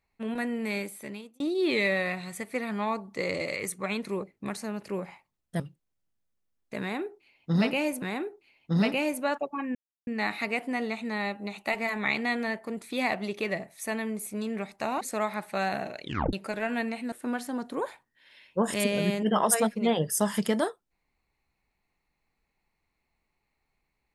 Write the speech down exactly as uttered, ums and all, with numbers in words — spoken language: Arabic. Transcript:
عموما السنة دي آه، هسافر، هنقعد آه، اسبوعين، تروح مرسى مطروح. تمام. تمام. مهم. بجهز تمام مهم. بجهز بقى طبعا حاجاتنا اللي احنا بنحتاجها معانا. انا كنت فيها قبل كده في سنة من السنين، روحتها بصراحة. ف يعني قررنا ان احنا في مرسى مطروح رحتي قبل آه، كده اصلا نصيف هناك. هناك صح كده؟